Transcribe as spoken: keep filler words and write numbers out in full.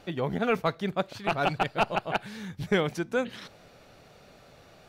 영향을 받긴 확실히 받네요. 네, 어쨌든